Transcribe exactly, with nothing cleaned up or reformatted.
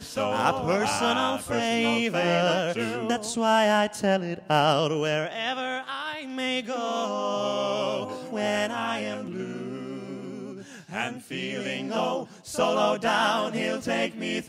So a personal favor, favor that's why I tell it out wherever I may go. When I am blue and feeling low, so low down, he'll take me